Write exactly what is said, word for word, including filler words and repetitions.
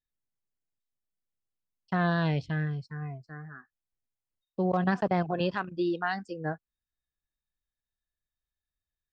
ใช่ใช่ใช่ใช่ค่ะตัวนักแสดงคนนี้ทำดีมากจริงเนอะ